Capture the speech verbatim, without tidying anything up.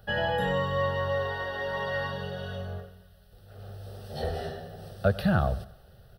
A cow.